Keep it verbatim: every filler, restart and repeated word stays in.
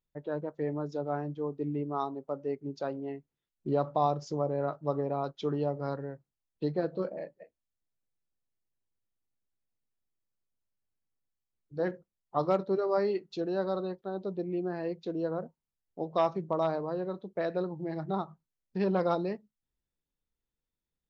क्या क्या फेमस जगह हैं जो दिल्ली में आने पर देखनी चाहिए, या पार्क्स वगैरह वगैरह, चिड़ियाघर। ठीक है तो ए- देख, अगर तुझे भाई चिड़ियाघर देखना है तो दिल्ली में है एक चिड़ियाघर, वो काफी बड़ा है भाई। अगर तू पैदल घूमेगा ना तो ये लगा ले।